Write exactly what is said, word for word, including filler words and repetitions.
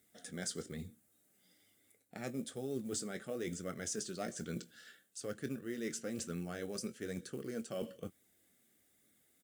to mess with me. I hadn't told most of my colleagues about my sister's accident, so I couldn't really explain to them why I wasn't feeling totally on top of